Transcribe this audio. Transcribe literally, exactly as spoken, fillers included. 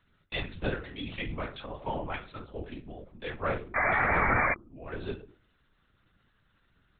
instead of communicating by telephone like sensible people, they write. What is it?